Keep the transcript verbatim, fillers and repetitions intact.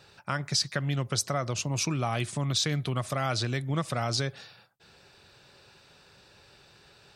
anche se cammino per strada o sono sull'iPhone, sento una frase, leggo una frase,